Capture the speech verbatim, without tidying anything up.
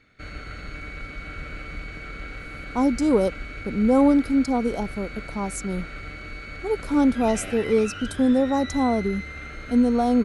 I do it, but no one can tell the effort it costs me. What a contrast there is between their vitality and the language